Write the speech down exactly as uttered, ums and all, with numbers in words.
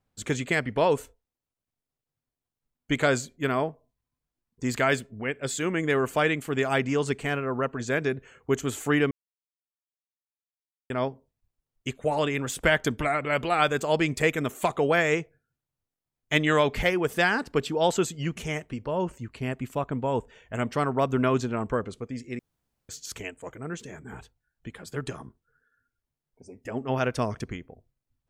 because you can't be both. Because, you know, these guys went assuming they were fighting for the ideals that Canada represented, which was freedom, you know, equality and respect and blah, blah, blah. That's all being taken the fuck away. And you're okay with that, but you also, you can't be both. You can't be fucking both. And I'm trying to rub their nose in it on purpose, but these idiots can't fucking understand that because they're dumb. Because they don't know how to talk to people.